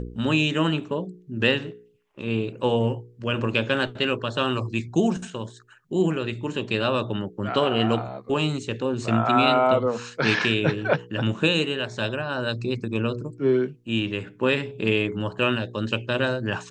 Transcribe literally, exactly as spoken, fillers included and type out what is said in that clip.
muy irónico ver, eh, o bueno, porque acá en la tele lo pasaban los discursos, uh, los discursos que daba como con toda la Claro, elocuencia, todo el sentimiento claro. de que la mujer era sagrada, que esto, que el otro, Sí, y después eh, mostraron la contracara, la